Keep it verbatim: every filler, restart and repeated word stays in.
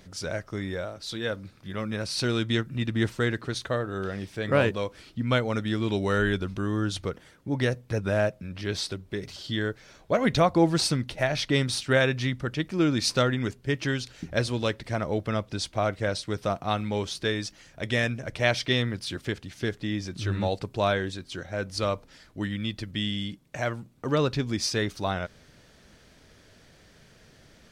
Exactly, yeah. So, yeah, you don't necessarily be, need to be afraid of Chris Carter or anything, right. Although you might want to be a little wary of the Brewers, but we'll get to that in just a bit here. Why don't we talk over some cash game strategy, particularly starting with pitchers, as we'll like to kind of open up this podcast with uh, on most days. Again, a cash game, it's your fifty-fifties, it's your mm-hmm. multipliers, it's your heads up, where you need to be have a relatively safe lineup.